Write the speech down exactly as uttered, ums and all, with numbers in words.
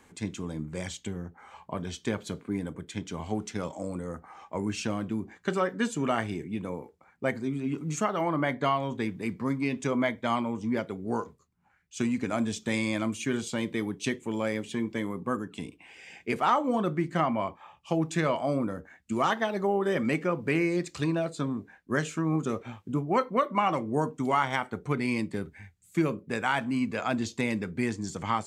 potential investor, or the steps of being a potential hotel owner, or Rushion do? Because like this is what I hear, you know, like you, you try to own a McDonald's, they they bring you into a McDonald's, and you have to work so you can understand. I'm sure the same thing with Chick-fil-A, the same thing with Burger King. If I want to become a hotel owner, do I got to go over there and make up beds, clean out some restrooms, or do, what what amount of work do I have to put in to feel that I need to understand the business of hospitality?